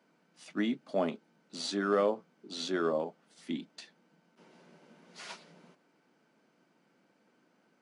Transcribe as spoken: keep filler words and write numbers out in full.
three point zero zero feet.